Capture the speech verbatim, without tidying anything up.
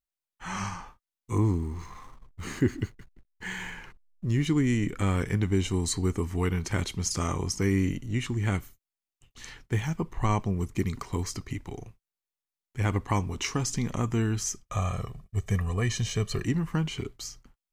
Ooh. Usually, uh, individuals with avoidant attachment styles, they usually have, they have a problem with getting close to people. They have a problem with trusting others, uh, within relationships or even friendships.